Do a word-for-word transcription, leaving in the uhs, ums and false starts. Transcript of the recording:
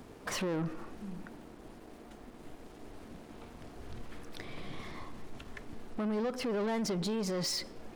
through. When we look through the lens of Jesus,